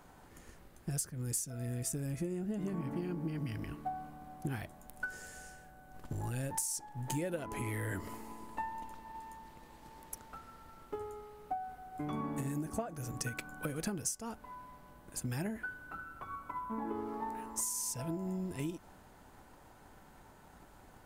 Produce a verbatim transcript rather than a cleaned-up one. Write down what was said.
That's really silly. Alright. Let's get up here. And the clock doesn't tick. Wait, what time does it stop? Does it matter? Seven, eight?